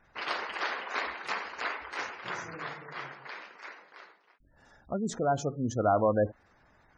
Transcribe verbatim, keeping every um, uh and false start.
Az iskolások műsorával